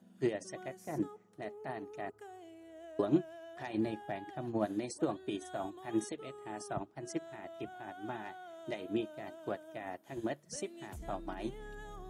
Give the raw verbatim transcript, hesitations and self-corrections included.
เพื่อสกัดกั้นและต้านการหลวงภายในแขวงขมวนในช่วงปีสองพันสิบเอ็ดถึงสองพันสิบห้าที่ผ่านมาได้มีการกวดกาทั้งหมดสิบห้าเป้าหมาย